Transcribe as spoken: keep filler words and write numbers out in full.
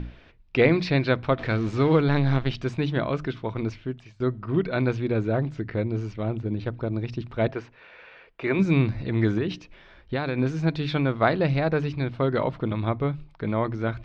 Game Changer Podcast. So lange habe ich das nicht mehr ausgesprochen. Das fühlt sich so gut an, das wieder sagen zu können. Das ist Wahnsinn. Ich habe gerade ein richtig breites Grinsen im Gesicht. Ja, denn es ist natürlich schon eine Weile her, dass ich eine Folge aufgenommen habe. Genauer gesagt